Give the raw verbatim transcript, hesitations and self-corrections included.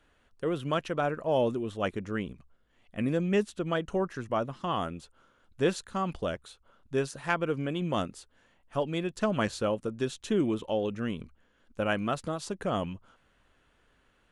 There was much about it all that was like a dream. And in the midst of my tortures by the Hans, this complex, this habit of many months, helped me to tell myself that this too was all a dream, that I must not succumb,